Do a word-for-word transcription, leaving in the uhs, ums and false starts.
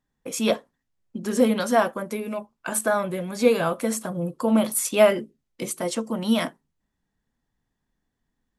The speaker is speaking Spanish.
decía. Entonces ahí uno se da cuenta y uno hasta dónde hemos llegado, que está muy comercial, está hecho con I A.